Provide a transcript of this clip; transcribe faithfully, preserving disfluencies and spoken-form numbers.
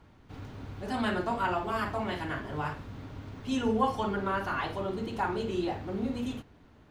แล้วทำไมมันต้องอาละวาดต้องอะไรขนาดนั้นวะพี่รู้ว่าคนมันมาสายคนมันพฤติกรรมไม่ดีอ่ะมันไม่มีวิธี